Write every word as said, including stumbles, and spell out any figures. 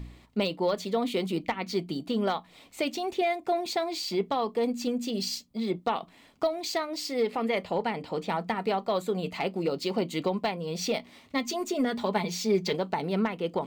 美国期中选举大致底定了，所以今天工商时报跟经济日报，工商是放在头版头条大标告诉你台股有机会直攻半年线，那经济呢头版是整个版面卖给广